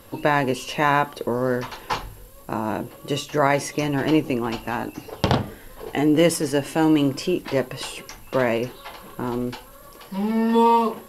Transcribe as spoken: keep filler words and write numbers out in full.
bag is chapped or uh, just dry skin or anything like that. And this is a foaming teak dip spray. Um,